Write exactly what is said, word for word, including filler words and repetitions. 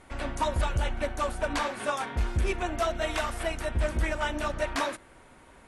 Compose art like the ghost of Mozart. Even though they all say that they're real, I know that most